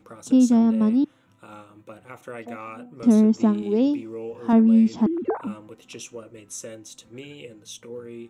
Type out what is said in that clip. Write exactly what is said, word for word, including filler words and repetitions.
process someday. Um, but after I got most of the B-roll over um, with just what made sense to me and the story,